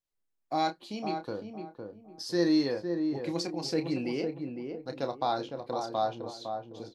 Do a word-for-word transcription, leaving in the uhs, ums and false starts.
A química seria o que você consegue ler naquela página, naquelas páginas. Você